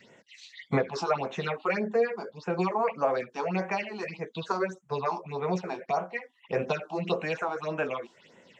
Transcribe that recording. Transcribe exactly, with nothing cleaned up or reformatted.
Me puse la mochila al frente, me puse el gorro, lo aventé a una calle y le dije, tú sabes, nos, vamos, nos vemos en el parque, en tal punto, tú ya sabes dónde lo vi.